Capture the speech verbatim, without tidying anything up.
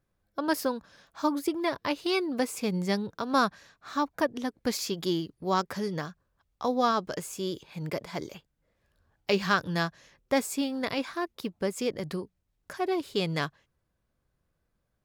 ꯑꯃꯁꯨꯡ ꯍꯧꯖꯤꯛꯅ ꯑꯍꯦꯟꯕ ꯁꯦꯟꯖꯪ ꯑꯃ ꯍꯥꯞꯀꯠꯂꯛꯄꯁꯤꯒꯤ ꯋꯥꯈꯜꯅ ꯑꯋꯥꯕ ꯑꯁꯤ ꯍꯦꯟꯒꯠꯍꯜꯂꯦ꯫ ꯑꯩꯍꯥꯛꯅ ꯇꯁꯦꯡꯅ ꯑꯩꯍꯥꯛꯀꯤ ꯕꯖꯦꯠ ꯑꯗꯨ ꯈꯔ ꯍꯦꯟꯅ